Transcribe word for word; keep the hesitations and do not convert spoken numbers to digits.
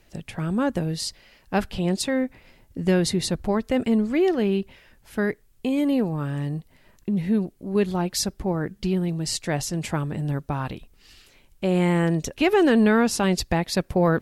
the trauma, those of cancer, those who support them, and really for anyone who would like support dealing with stress and trauma in their body. And given the neuroscience-backed support